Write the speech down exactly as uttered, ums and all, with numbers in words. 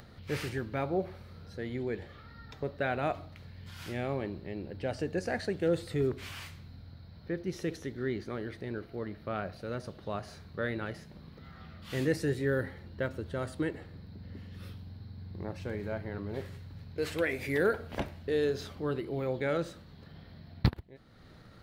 This is your bevel, so you would put that up, you know, and, and adjust it. This actually goes to fifty-six degrees, not your standard forty-five, so that's a plus. Very nice. And this is your depth adjustment, and I'll show you that here in a minute. This right here is where the oil goes.